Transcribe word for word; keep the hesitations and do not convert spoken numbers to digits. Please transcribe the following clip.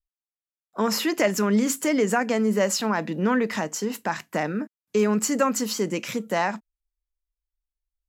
Ensuite, elles ont listé les organisations à but non lucratif par thème et ont identifié des critères